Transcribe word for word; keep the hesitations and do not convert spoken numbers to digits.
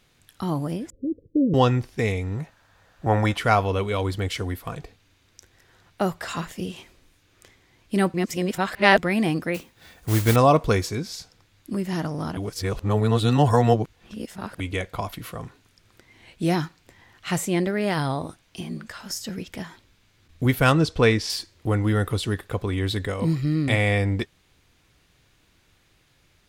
Always. One thing when we travel that we always make sure we find. Oh, coffee. You know, it's gonna be fucking brain angry. We've been a lot of places. We've had a lot of... We get coffee from. Yeah. Hacienda Real in Costa Rica. We found this place when we were in Costa Rica a couple of years ago. Mm-hmm. And